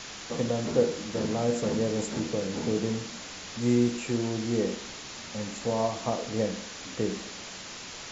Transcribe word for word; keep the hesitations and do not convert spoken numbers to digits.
documented the lives of various people, including Yu Zhuye and Chua Hak Lien Dave.